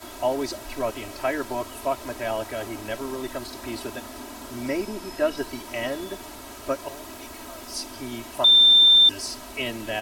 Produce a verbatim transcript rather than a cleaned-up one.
always throughout the entire book, fuck Metallica. He never really comes to peace with it. Maybe he does at the end, but only because he finds in that